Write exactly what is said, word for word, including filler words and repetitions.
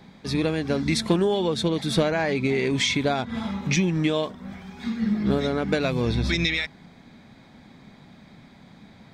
Sicuramente è un disco nuovo, solo tu sarai, che uscirà giugno, non è una bella cosa. Quindi mi